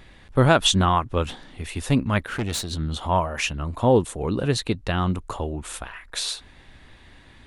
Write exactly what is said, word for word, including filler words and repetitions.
Perhaps not, but if you think my criticisms harsh and uncalled for, let us get down to cold facts.